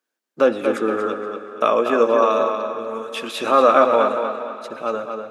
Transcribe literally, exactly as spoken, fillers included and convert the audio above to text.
那你就是打游戏的话，其实其他的爱好呢？其他的。